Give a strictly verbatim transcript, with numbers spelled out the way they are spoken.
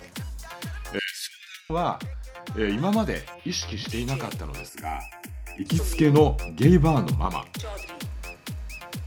えー、は、えー、今まで意識していなかったのですが、行きつけのゲイバーのママ、